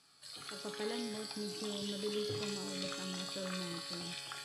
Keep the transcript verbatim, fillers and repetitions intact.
Sa papalan mo, medyo mabilis po maubos ang muscle natin.